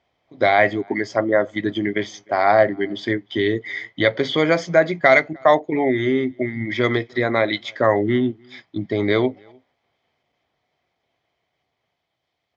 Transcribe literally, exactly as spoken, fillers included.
faculdade, vou começar minha vida de universitário e não sei o quê. E a pessoa já se dá de cara com cálculo um, com geometria analítica um, entendeu?